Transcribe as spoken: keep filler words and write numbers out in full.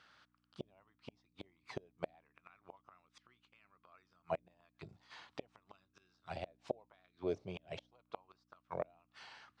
you know, every piece of gear you could mattered. And I'd walk around with three camera buddies on my neck and different lenses. And I had four bags with me, and I schlepped all this stuff around.